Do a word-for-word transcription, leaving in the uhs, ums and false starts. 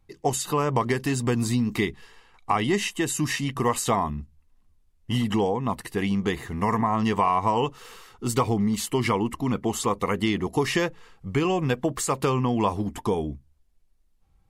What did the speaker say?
oschlé bagety z benzínky a ještě suší croissant. Jídlo, nad kterým bych normálně váhal, zda ho místo žaludku neposlat raději do koše, bylo nepopsatelnou lahůdkou.